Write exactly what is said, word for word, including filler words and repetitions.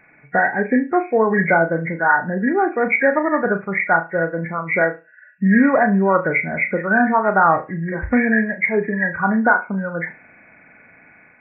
But I think before we dive into that, maybe like let's give a little bit of perspective in terms of you and your business, because we're going to talk about you planning, taking, and coming back from your maternity.